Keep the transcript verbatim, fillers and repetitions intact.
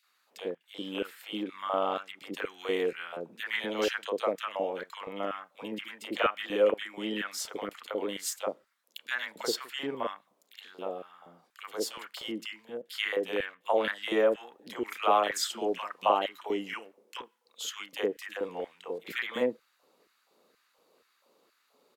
Cioè, il film di Peter Weir del millenovecentottantanove con un indimenticabile Robin Williams come protagonista. Bene, in questo film il professor Keating chiede a un allievo di urlare il suo barbarico Yup sui tetti del mondo. I riferimenti